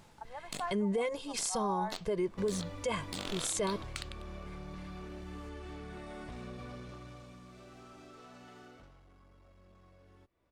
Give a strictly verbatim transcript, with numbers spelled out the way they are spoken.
And then he saw that it was Death who sat